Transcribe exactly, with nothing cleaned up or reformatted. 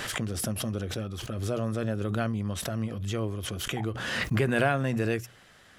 zastępcą dyrektora do spraw zarządzania drogami i mostami oddziału wrocławskiego Generalnej Dyrekcji